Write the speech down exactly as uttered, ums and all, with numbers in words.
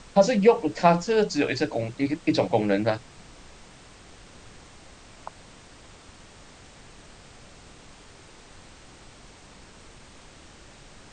它是用它这只有一次功一个一种功能的。